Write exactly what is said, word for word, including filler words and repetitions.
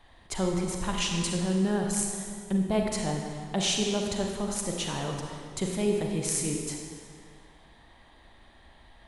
told his passion to her nurse, and begged her, as she loved her foster child, to favour his suit.